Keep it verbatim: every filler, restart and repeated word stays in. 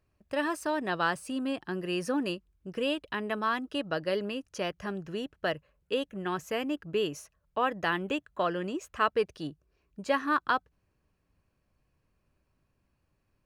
सत्रह सौ नवासी में अंग्रेज़ों ने ग्रेट अंडमान के बगल में चैथम द्वीप पर एक नौसैनिक बेस और दांडिक कॉलोनी स्थापित की, जहाँ अब